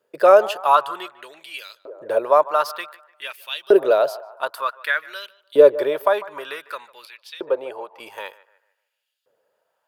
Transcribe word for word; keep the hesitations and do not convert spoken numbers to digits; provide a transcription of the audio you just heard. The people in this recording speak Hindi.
अधिकांश आधुनिक डोंगियां ढलवां प्लास्टिक या फाइबर ग्लास अथवा केवलर या ग्रेफाइट मिले कंपोजिट से बनी होती हैं।